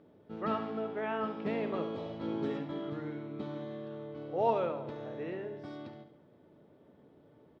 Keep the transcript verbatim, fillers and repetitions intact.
From the ground came a golden crude oil, that is.